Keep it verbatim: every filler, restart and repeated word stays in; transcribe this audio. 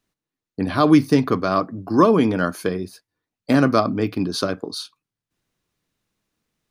in how we think about growing in our faith and about making disciples.